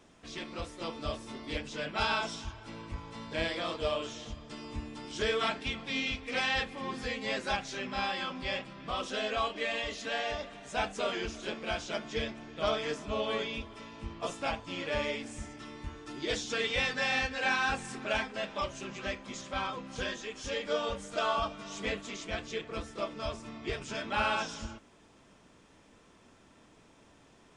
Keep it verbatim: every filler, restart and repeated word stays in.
Się prosto w nos, wiem, że masz tego dość. Żyła kipi, krew, łzy nie zatrzymają mnie. Może robię źle, za co już przepraszam cię. To jest mój ostatni rejs. Jeszcze jeden raz pragnę poczuć lekki szwał, przeżyć przygód sto, śmierci śmiać się prosto w nos. Wiem, że masz